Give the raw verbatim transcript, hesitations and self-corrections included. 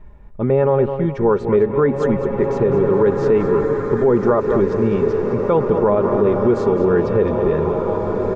A man on a huge horse made a great sweep at Dick's head with a red saber. The boy dropped to his knees. He felt the broad blade whistle where his head had been.